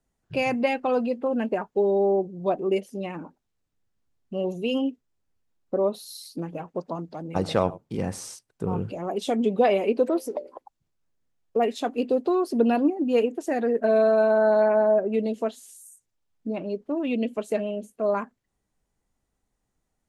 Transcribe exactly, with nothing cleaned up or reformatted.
Oke deh kalau gitu nanti aku buat listnya moving terus nanti aku tontonin Light deh. Shop, yes, betul. Oke, Light Shop juga ya. Itu tuh Light Shop itu tuh sebenarnya dia itu seri uh, universe-nya itu universe yang setelah